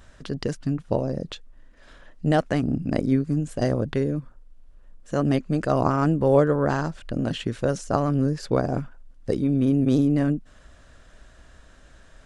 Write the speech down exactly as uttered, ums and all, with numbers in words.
It's a distant voyage. Nothing that you can say or do shall make me go on board a raft unless you first solemnly swear that you mean me no